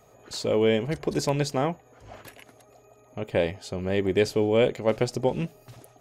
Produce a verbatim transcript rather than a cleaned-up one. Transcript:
So um, if I put this on this now. Okay, so maybe this will work if I press the button.